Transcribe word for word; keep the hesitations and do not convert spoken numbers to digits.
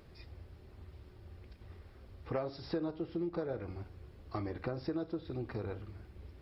Fransız Senatosu'nun kararı mı? Amerikan Senatosu'nun kararı mı?